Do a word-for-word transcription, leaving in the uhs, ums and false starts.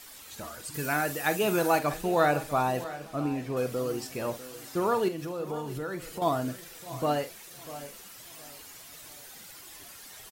stars because I, I give it like a four out of five on the enjoyability scale. Thoroughly enjoyable, very fun, but